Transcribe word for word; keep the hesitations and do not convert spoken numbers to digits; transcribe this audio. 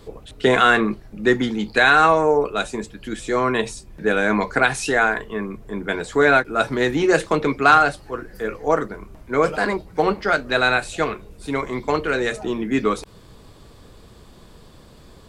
que han debilitado las instituciones de la democracia en, en Venezuela. Las medidas contempladas por el orden no están en contra de la nación, sino en contra de estos individuos.